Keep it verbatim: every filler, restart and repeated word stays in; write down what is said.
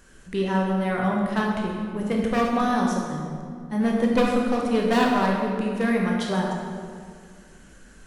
be out in their own county, within twelve miles of them, and that the difficulty of that ride would be very much less.